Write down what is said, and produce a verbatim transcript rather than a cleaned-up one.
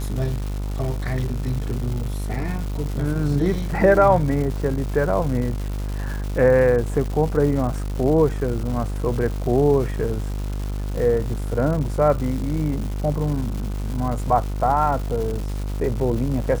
Você vai colocar ele dentro do saco? Hum, literalmente, é literalmente. É, você compra aí umas coxas, umas sobrecoxas é, de frango, sabe? E compra um, umas batatas, cebolinha, quer